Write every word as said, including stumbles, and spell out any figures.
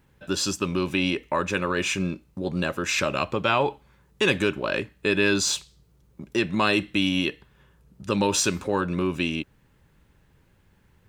This is the movie our generation will never shut up about, in a good way. It is, it might be the most important movie